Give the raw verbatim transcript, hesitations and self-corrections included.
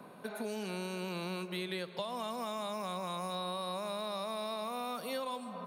بلقاء